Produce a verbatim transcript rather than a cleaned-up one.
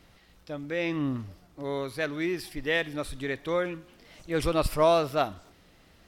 também o Zé Luiz Fidelis, nosso diretor, e o Jonas Froza,